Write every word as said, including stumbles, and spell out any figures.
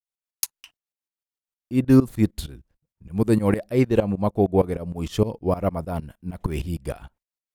Eid Fitr nĩ mũthenya ũrĩa Aithĩramu makũngũagĩra mũico wa Ramadhan na kwĩhinga.